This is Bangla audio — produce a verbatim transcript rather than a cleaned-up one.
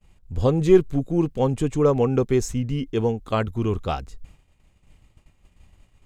ভঞ্জের পুকুর পঞ্চচূড়া মণ্ডপে সিডি এবং কাঠগুঁড়োর কাজ